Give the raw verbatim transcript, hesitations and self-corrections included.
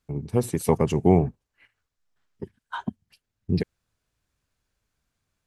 살 수 있어가지고 이제